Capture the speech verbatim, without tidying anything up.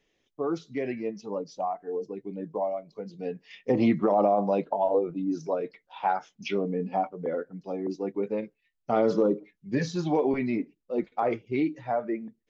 first getting into like soccer was like when they brought on Klinsmann and he brought on like all of these like half German, half American players like with him. I was like, this is what we need. Like, I hate having